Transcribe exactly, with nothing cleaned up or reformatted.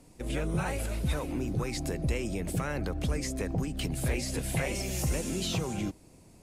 Live your life, help me waste a day and find a place that we can face to face. Let me show you